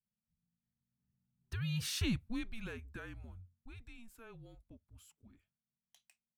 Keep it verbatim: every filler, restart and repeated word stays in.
three shape wey be like diamond wey dey inside one purple square.